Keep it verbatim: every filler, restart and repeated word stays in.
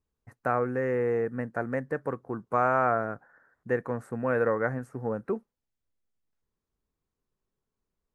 estable mentalmente por culpa del consumo de drogas en su juventud.